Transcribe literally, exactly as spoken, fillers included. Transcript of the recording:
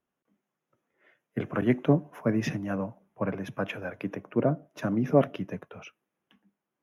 El proyecto fue diseñado por el despacho de arquitectura Chamizo Arquitectos.